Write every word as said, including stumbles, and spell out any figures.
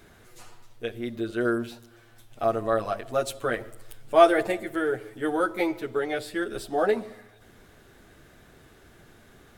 that he deserves out of our life. Let's pray. Father, I thank you for your working to bring us here this morning.